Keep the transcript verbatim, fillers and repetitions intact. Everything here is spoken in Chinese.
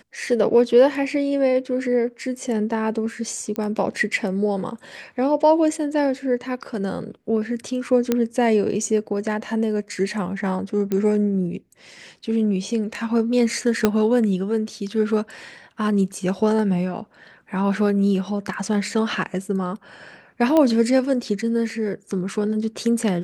是的，我觉得还是因为就是之前大家都是习惯保持沉默嘛，然后包括现在就是他可能我是听说就是在有一些国家，他那个职场上就是比如说女，就是女性，她会面试的时候会问你一个问题，就是说啊你结婚了没有？然后说你以后打算生孩子吗？然后我觉得这些问题真的是怎么说呢？就听起来